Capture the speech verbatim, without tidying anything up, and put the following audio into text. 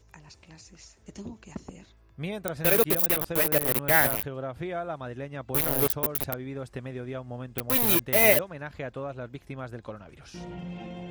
a las clases. ¿Qué tengo que hacer? Mientras en el kilómetro cero de nuestra geografía, la madrileña Puerta del Sol, se ha vivido este mediodía un momento emocionante en el homenaje a todas las víctimas del coronavirus.